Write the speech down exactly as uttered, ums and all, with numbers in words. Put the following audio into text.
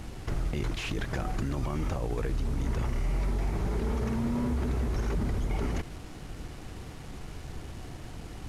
e circa novanta ore di guida.